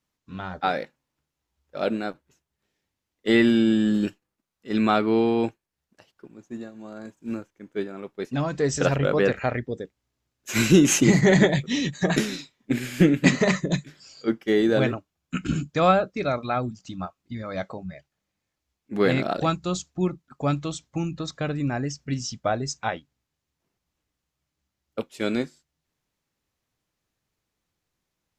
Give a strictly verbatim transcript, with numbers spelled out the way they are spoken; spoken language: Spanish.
A Mago. ver, te voy a dar una pista. El, el mago. Ay, ¿cómo se llama? Es- No, es que entonces ya no lo puedo decir. No, entonces es Espera, Harry espera, Potter, ver. Harry Potter. Sí, sí, Harry Potter. Ok, dale. Bueno, te voy a tirar la última y me voy a comer. Bueno, Eh, dale. ¿cuántos, pur- cuántos puntos cardinales principales hay? Opciones.